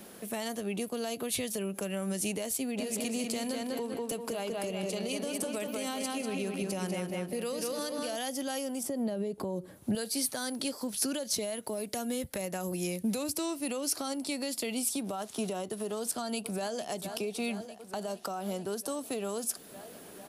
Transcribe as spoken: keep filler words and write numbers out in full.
Fan है तो video को लाइक और शेयर जरूर करें और मजीद ऐसी वीडियोस के लिए चैनल को सब्सक्राइब करें। चलिए दोस्तों बढ़ते हैं आज की वीडियो की जानिब। फिरोज खान ग्यारह जुलाई उन्नीस सौ नब्बे को बलोचिस्तान की खूबसूरत शहर क्वेटा में पैदा हुए। दोस्तों फिरोज खान की अगर स्टडीज की बात की जाए तो फिरोज खान एक वेल एजुकेटेड अदाकार हैं। दोस्तों फिरोज